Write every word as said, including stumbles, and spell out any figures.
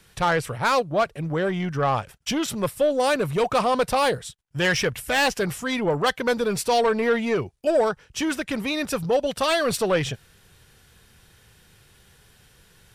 Tires for how, what, and where you drive. Choose from the full line of Yokohama tires. They're shipped fast and free to a recommended installer near you. Or choose the convenience of mobile tire installation.